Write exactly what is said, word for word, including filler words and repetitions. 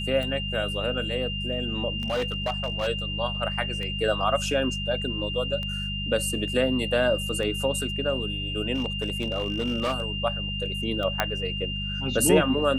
فيها هناك ظاهره اللي هي بتلاقي الم- ميه البحر وميه النهر حاجه زي كده، معرفش يعني، مش متاكد من الموضوع ده. بس بتلاقي ان ده ف- زي فاصل كده، واللونين مختلفين، او لون النهر والبحر مختلفين او حاجه زي كده. بس هي مظبوط. عموما